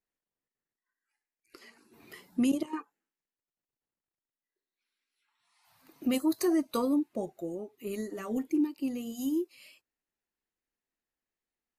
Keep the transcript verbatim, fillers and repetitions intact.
Mira, me gusta de todo un poco. El- la última que leí